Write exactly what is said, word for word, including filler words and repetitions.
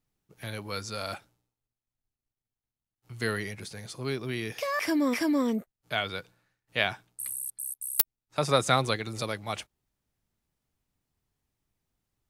and it was uh very interesting. So let me let me. Come on, come on. That was it. Yeah, that's what that sounds like. It doesn't sound like much.